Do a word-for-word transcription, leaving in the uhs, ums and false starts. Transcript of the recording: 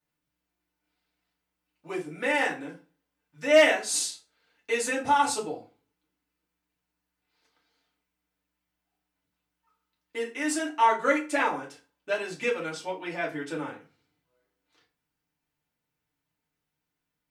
With men, this is impossible. It isn't our great talent that has given us what we have here tonight.